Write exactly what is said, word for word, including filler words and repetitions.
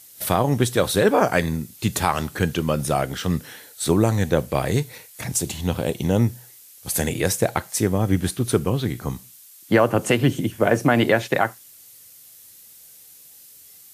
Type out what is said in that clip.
Erfahrung, bist ja auch selber ein Titan, könnte man sagen. Schon so lange dabei. Kannst du dich noch erinnern, was deine erste Aktie war? Wie bist du zur Börse gekommen? Ja, tatsächlich. Ich weiß, meine erste Aktie